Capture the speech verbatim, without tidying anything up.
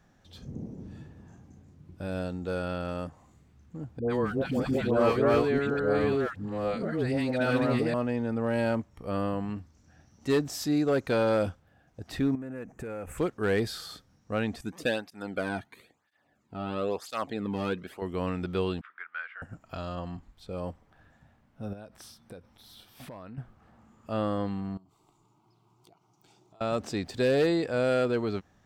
And uh, they were definitely earlier, earlier, uh, hanging out running in the ramp. Um, did see like a a two minute uh, foot race running to the tent and then back. Uh, a little stomping in the mud before going in the building for good measure. Um, so uh, that's that's fun. Um, uh, let's see. Today uh, there was a